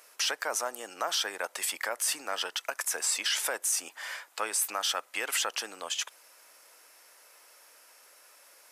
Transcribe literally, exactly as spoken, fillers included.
przekazanie naszej ratyfikacji na rzecz akcesji Szwecji. To jest nasza pierwsza czynność,